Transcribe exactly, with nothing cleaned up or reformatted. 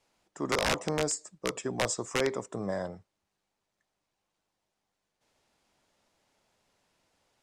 to the alchemist, but he was afraid of the man.